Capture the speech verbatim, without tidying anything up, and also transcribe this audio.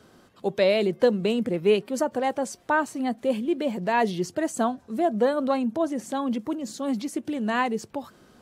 O P L também prevê que os atletas passem a ter liberdade de expressão, vedando a imposição de punições disciplinares por